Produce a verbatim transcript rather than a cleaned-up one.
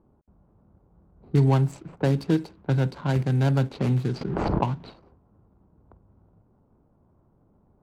He once stated that a tiger never changes its spot.